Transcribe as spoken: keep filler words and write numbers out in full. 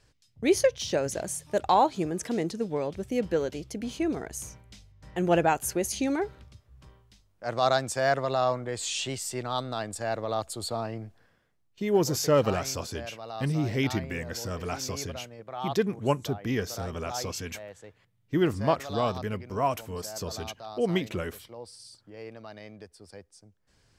Research shows us that all humans come into the world with the ability to be humorous. And what about Swiss humor? Er war ein Servola und es schiss ihn an, ein Servola zu sein. He was a Servola sausage, and he hated being a Servola sausage. He didn't want to be a Servola sausage. He would have much rather been a Bratwurst sausage, or meatloaf.